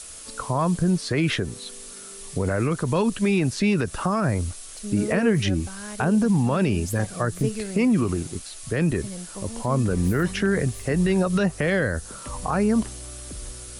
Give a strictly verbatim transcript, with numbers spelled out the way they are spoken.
compensations. When I look about me and see the time, the energy, and the money that are continually expended upon the nurture and tending of the hair, I am